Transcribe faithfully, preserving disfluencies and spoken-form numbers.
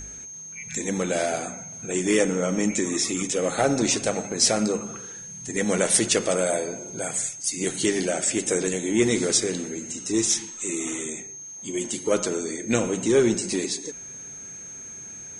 tenemos la, la idea nuevamente de seguir trabajando y ya estamos pensando, tenemos la fecha para, la, si Dios quiere, la fiesta del año que viene, que va a ser el veintitrés eh, y veinticuatro de, no, veintidós y veintitrés.